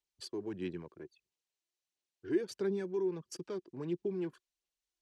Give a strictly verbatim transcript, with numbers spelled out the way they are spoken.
свободі і демократії. Живя в стране оборванных цитат, мы не помним